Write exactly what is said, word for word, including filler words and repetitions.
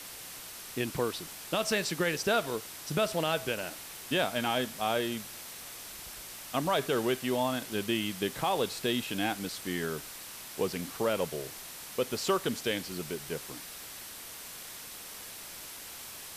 in person. Not saying it's the greatest ever. It's the best one I've been at. Yeah, and I, I, I'm right there with you on it. The, the, the College Station atmosphere was incredible, but the circumstance is a bit different.